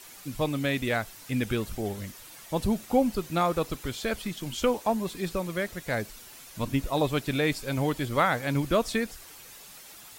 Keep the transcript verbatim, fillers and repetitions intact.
van de media in de beeldvorming. Want hoe komt het nou dat de perceptie soms zo anders is dan de werkelijkheid? Want niet alles wat je leest en hoort is waar. En hoe dat zit,